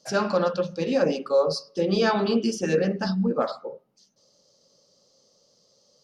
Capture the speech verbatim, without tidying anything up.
con otros periódicos, tenía un índice de ventas muy bajo.